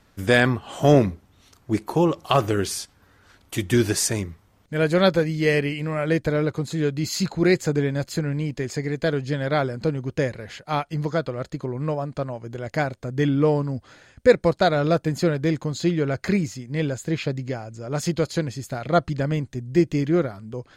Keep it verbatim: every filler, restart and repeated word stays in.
them home. We call others to do the same. Nella giornata di ieri, in una lettera al Consiglio di sicurezza delle Nazioni Unite, il segretario generale Antonio Guterres ha invocato l'articolo novantanove della Carta dell'ONU per portare all'attenzione del Consiglio la crisi nella striscia di Gaza. La situazione si sta rapidamente deteriorando